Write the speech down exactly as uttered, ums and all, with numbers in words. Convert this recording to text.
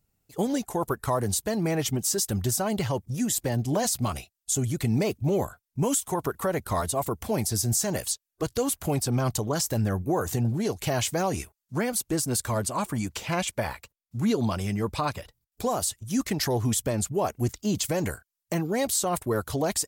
The only corporate card and spend management system designed to help you spend less money so you can make more. Most corporate credit cards offer points as incentives, but those points amount to less than their worth in real cash value. Ramps Business Cards offer you cash back, real money in your pocket. Plus, you control who spends what with each vendor. And Ramps software collects